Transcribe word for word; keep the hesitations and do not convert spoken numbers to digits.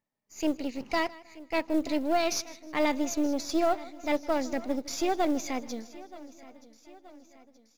simplificat que contribueix a la disminució del cost de producció del missatge.